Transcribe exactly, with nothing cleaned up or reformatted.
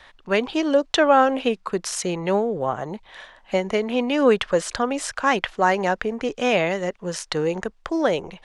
When he looked around, he could see no one, and then he knew it was Tommy's kite flying up in the air that was doing the pulling.